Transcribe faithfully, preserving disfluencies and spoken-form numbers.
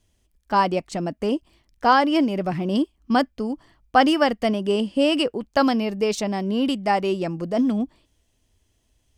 ಕಾರ್ಯಕ್ಷಮತೆ, ಕಾರ್ಯನಿರ್ವಹಣೆ ಮತ್ತು ಪರಿವರ್ತನೆಗೆ ಹೇಗೆ ಉತ್ತಮ ನಿರ್ದೇಶನ ನೀಡಿದ್ದಾರೆ ಎಂಬುದನ್ನು